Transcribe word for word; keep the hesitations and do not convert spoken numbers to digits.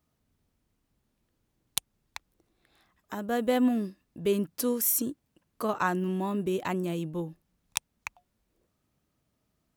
Ababemu bentusi kɔ anu mɔ́ be anyáyibo.